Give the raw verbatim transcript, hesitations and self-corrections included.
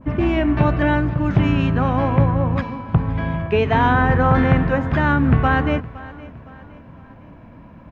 Tiempo transcurrido quedaron en tu estampa de